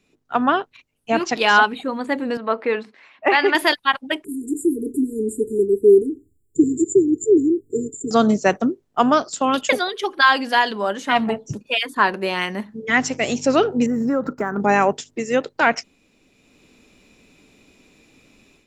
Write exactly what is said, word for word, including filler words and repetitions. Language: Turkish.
Ama Yok yapacak bir şey ya, bir yok. şey olmaz, hepimiz bakıyoruz. Ben de mesela arada Sezon izledim. Ama sonra ilk çok sezonu çok daha güzeldi bu arada. Şu an bu, evet, bu şeye sardı yani. gerçekten ilk sezon biz izliyorduk yani bayağı oturup izliyorduk da artık